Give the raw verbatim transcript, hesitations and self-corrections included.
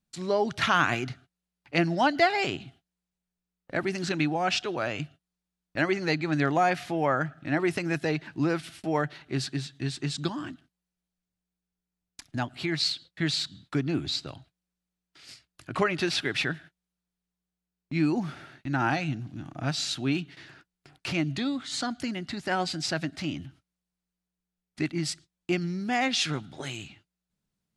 slow tide, and one day, everything's going to be washed away, and everything they've given their life for, and everything that they lived for is, is, is, is gone. Now, here's, here's good news, though. According to the Scripture, you and I and you know, us, we can do something in two thousand seventeen that is immeasurably